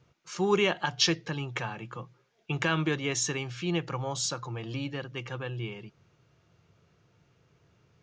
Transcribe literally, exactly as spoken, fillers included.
Furia accetta l'incarico, in cambio di essere infine promossa come leader dei Cavalieri.